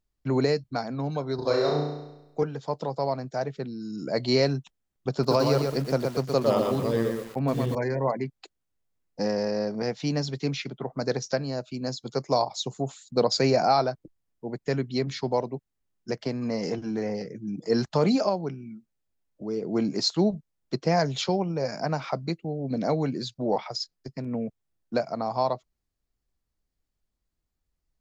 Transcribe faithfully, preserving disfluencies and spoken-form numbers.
الولاد، مع ان هم بيتغيروا كل فتره. طبعا انت عارف الاجيال بتتغير، انت اللي بتفضل موجود، ايوه هم بيتغيروا عليك. آه، في ناس بتمشي بتروح مدارس تانية، في ناس بتطلع صفوف دراسية أعلى وبالتالي بيمشوا برضو. لكن ال- ال- الطريقة وال- و- والأسلوب بتاع الشغل أنا حبيته من أول أسبوع. حسيت إنه لا، أنا هعرف